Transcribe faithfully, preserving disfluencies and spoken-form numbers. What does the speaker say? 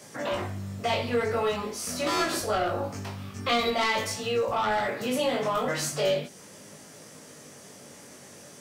that you are going super slow and that you are using a longer stitch.